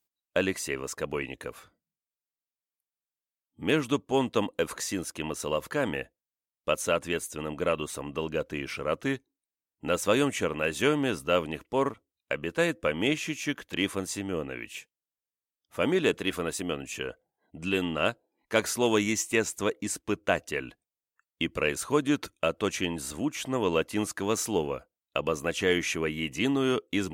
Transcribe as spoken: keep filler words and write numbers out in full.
Алексей Воскобойников. Между понтом Эвксинским и Соловками, под соответственным градусом долготы и широты, на своем черноземе с давних пор обитает помещичек Трифон Семенович. Фамилия Трифона Семеновича длинна, как слово «естествоиспытатель», и происходит от очень звучного латинского слова, обозначающего единую из